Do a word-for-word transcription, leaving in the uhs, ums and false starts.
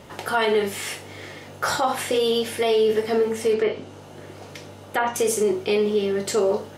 kind of coffee flavour coming through, but that isn't in here at all.